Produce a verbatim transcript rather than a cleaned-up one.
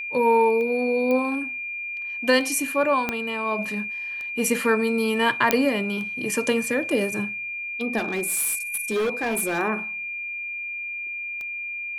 Ou Dante se for homem, né? Óbvio. E se for menina, Ariane. Isso eu tenho certeza. Então, mas se eu casar,